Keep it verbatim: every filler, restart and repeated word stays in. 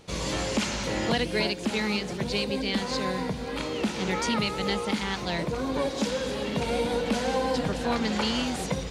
What a great experience for Jamie Dancer and her teammate Vanessa Adler to perform in these